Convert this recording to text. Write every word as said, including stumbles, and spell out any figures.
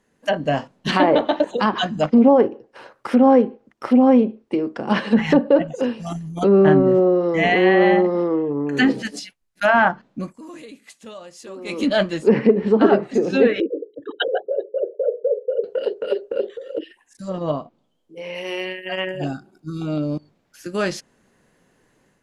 なんだ。はい。そうなあ、んだ。黒い黒い黒いっていうか。あ、やっぱりそう思うったんですーね。ん、うーん。私たちは向こうへ行くと衝撃うん。なんですよ。そうあ、ですよね。薄い。そう。ねえ。だから、うーん、すごい